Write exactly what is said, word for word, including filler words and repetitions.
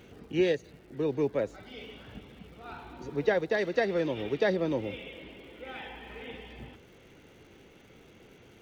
Есть. Был, был пес. Вытягивай, вытягивай, вытягивай ногу. Вытягивай ногу.